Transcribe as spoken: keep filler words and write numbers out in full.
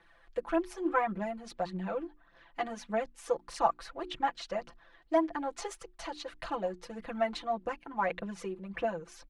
The crimson were emblazoned in his buttonhole, and his red silk socks, which matched it, lent an artistic touch of colour to the conventional black and white of his evening clothes.